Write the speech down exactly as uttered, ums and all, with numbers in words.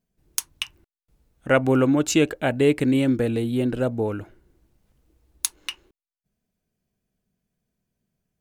Rabolo mochiek adek nie mbele yiend rabolo